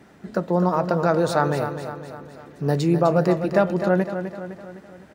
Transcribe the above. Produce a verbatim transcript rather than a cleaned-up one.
તત્વોનો આતંક આવ્યો સામે. નજીવી બાબતે પિતા પુત્રને